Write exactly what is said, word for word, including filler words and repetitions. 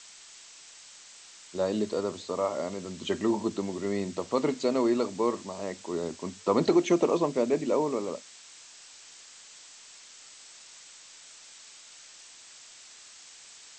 لا قلة أدب الصراحة يعني، ده انتوا شكلكم كنتوا مجرمين. طب فترة ثانوي ايه الأخبار معاك؟ كنت طب انت كنت شاطر أصلا في إعدادي الأول ولا لأ؟